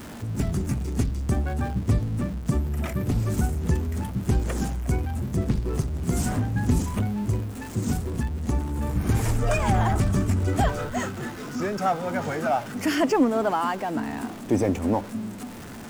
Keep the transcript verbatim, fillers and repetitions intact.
时间差不多该回去了。抓这么多的娃娃干嘛呀？兑现承诺。